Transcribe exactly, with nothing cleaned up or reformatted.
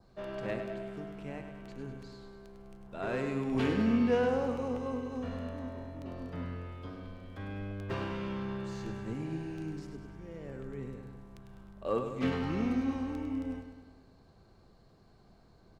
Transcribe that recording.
Tactful cactus by your window, surveys the prairie of your